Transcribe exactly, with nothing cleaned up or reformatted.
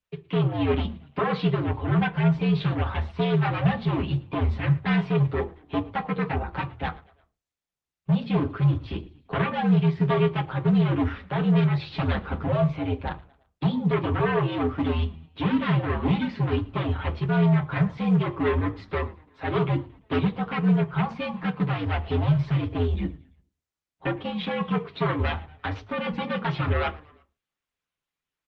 いってんにより、同市でのコロナ感染症の発生が ななじゅういってんさんパーセント 減ったことが分かった。にじゅうくにち、コロナウイルスデルタ株によるふたりめの死者が確認された。インドで猛威を振るい、従来のウイルスの いってんはちばいの感染力を持つとされるデルタ株の感染拡大が懸念されている。保健省局長はアストラゼネカ社の